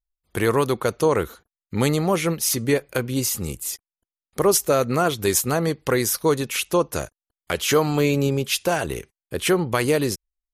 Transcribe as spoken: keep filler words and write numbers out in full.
природу которых мы не можем себе объяснить. Просто однажды с нами происходит что-то, о чем мы и не мечтали, о чем боялись